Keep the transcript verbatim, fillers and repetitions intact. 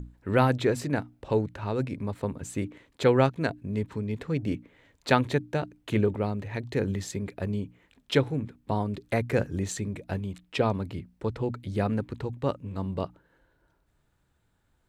ꯔꯥꯖ꯭ꯌ ꯑꯁꯤꯅ ꯐꯧ ꯊꯥꯕꯒꯤ ꯃꯐꯝ ꯑꯁꯤ ꯆꯥꯎꯔꯥꯛꯅ ꯅꯤꯐꯨ ꯅꯤꯊꯣꯏꯗꯤ ꯆꯥꯡꯆꯠꯇ ꯀꯤꯂꯣꯒ꯭ꯔꯥꯝ ꯍꯦꯛꯇꯔ ꯂꯤꯁꯤꯡ ꯑꯅꯤ ꯆꯍꯨꯝ ꯄꯥꯎꯟꯗ ꯑꯦꯀꯔ ꯂꯤꯁꯤꯡ ꯑꯅꯤ ꯆꯥꯝꯃꯒꯤ ꯄꯣꯠꯊꯣꯛ ꯌꯥꯝꯅ ꯄꯨꯊꯣꯛꯄ ꯉꯝꯕ